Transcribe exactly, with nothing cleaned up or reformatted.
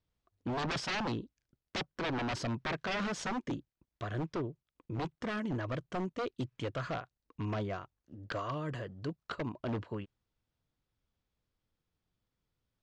निवसामि तत्र मम सम्पर्काः सन्ति, परन्तु मित्राणि न वर्तन्ते इत्यतः मया गाढदुःखम् अनुभूयते।